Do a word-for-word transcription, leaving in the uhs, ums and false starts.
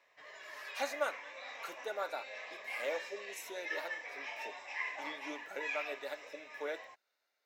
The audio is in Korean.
하지만 그때마다 이 대홍수에 대한 공포, 인류 멸망에 대한 공포에